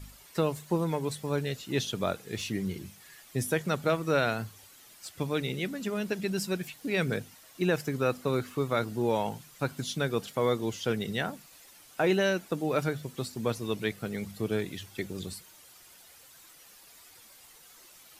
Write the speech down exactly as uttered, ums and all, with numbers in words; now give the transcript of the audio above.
to wpływy mogą spowolniać jeszcze silniej. Więc tak naprawdę spowolnienie będzie momentem, kiedy zweryfikujemy, ile w tych dodatkowych wpływach było faktycznego, trwałego uszczelnienia, a ile to był efekt po prostu bardzo dobrej koniunktury i szybkiego wzrostu.